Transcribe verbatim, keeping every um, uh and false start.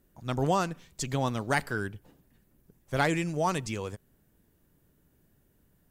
Number one, to go on the record that I didn't want to deal with it.